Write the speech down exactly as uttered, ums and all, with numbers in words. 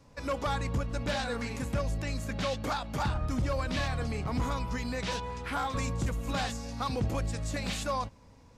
Nobody put the battery, cause those things that go pop pop through your anatomy. I'm hungry, nigga, I'll eat your flesh. I'm a butcher chainsaw.